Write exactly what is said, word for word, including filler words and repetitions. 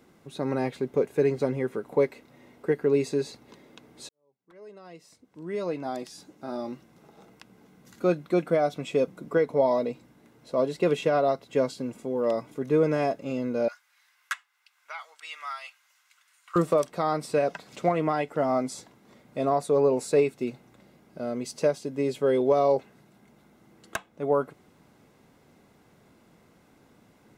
So I'm going to actually put fittings on here for quick, quick releases. So really nice, really nice. Um, good, good craftsmanship, great quality. So I'll just give a shout out to Justin for uh, for doing that, and uh, that will be my proof of concept, twenty microns, and also a little safety. Um, he's tested these very well. They work